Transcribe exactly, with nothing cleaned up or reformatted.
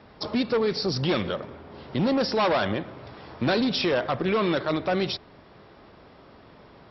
воспитывается с гендером. Иными словами, наличие определенных анатомических